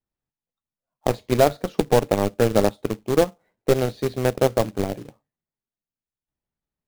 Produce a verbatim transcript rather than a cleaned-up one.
Els pilars que suporten el pes de l'estructura tenen sis metres d'amplària.